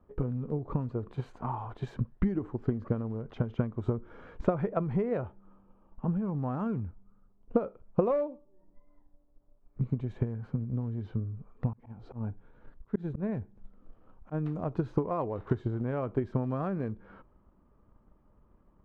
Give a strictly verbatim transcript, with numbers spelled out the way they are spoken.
and all kinds of just oh, just some beautiful things going on with that Jankel. So, so I'm here. I'm here on my own. Look, hello. You can just hear some noises from like outside. Chris isn't here, and I just thought, oh well, Chris isn't here. I'll do some on my own then.